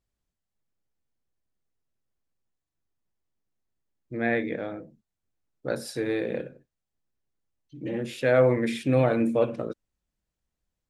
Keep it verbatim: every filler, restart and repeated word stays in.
ماجي اه. بس آه، مش أوي، مش نوعي المفضل.